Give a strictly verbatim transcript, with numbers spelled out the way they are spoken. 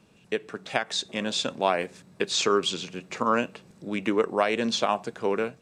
It protects innocent life. It serves as a deterrent. We do it right in South Dakota.